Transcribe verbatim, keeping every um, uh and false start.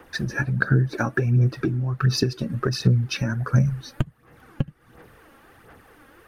since it had encouraged Albania to be more persistent in pursuing sham claims.